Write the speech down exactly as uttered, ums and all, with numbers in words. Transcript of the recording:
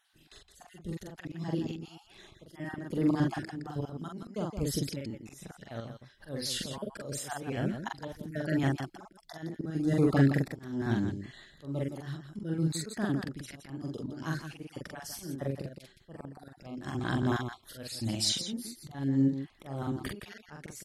Berita pagi hari ini, Perdana Menteri mengatakan bahwa meminta Presiden Israel Herzog Osaya agar tindakannya tepat dan menyerukan ketenangan. Pemerintah meluncurkan kebijakan untuk mengakhiri kekerasan terhadap perempuan dan anak-anak First Nations dan dalam kritik Pakistan